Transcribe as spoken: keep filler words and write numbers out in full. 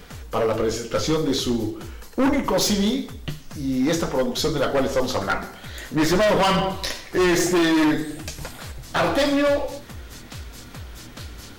para la presentación de su único C D y esta producción de la cual estamos hablando. Mi estimado Juan, este, Artemio